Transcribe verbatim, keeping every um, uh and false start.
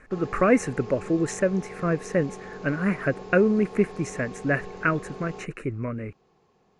but the price of the bottle was seventy-five cents and I had only fifty cents left out of my chicken money.